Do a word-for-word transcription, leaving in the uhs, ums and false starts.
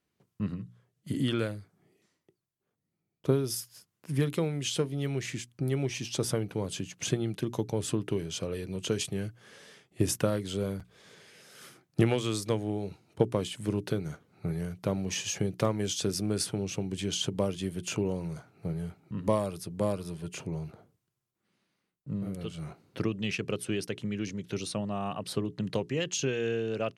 Mhm. I ile. To jest wielkiemu mistrzowi nie musisz, nie musisz czasami tłumaczyć, przy nim tylko konsultujesz, ale jednocześnie jest tak, że nie możesz znowu popaść w rutynę. No nie? Tam musisz, tam jeszcze zmysły muszą być jeszcze bardziej wyczulone. No nie? Mhm. Bardzo, bardzo wyczulone. To trudniej się pracuje z takimi ludźmi, którzy są na absolutnym topie, czy